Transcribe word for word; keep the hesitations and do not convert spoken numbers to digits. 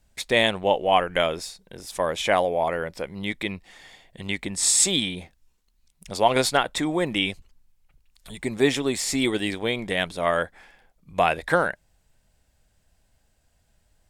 understand what water does as far as shallow water and stuff. And you can, and you can see, as long as it's not too windy, you can visually see where these wing dams are by the current.